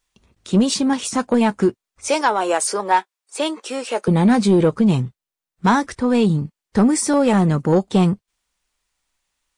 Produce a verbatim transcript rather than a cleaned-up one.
君島久子役、瀬川康夫が、せんきゅうひゃくななじゅうろくねん。マーク・トウェイン、トム・ソーヤーの冒険。